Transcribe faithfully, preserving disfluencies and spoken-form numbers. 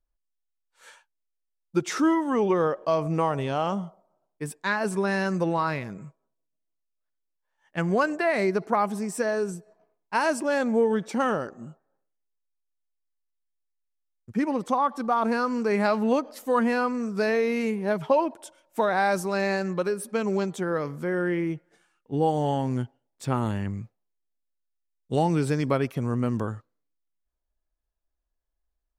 The true ruler of Narnia is Aslan the lion. And one day, the prophecy says, Aslan will return. People have talked about him. They have looked for him. They have hoped for Aslan, but it's been winter a very long time. Long as anybody can remember.